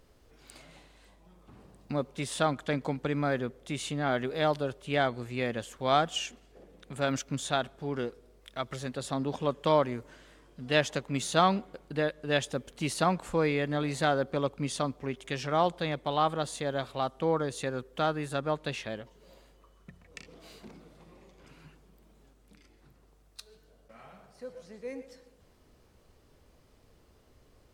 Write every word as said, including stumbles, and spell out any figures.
Uma petição que tem como primeiro peticionário Hélder Tiago Vieira Soares. Vamos começar por a apresentação do relatório desta comissão, de, desta petição que foi analisada pela Comissão de Política Geral. Tem a palavra a senhora relatora, a senhora deputada Isabel Teixeira. senhor Presidente,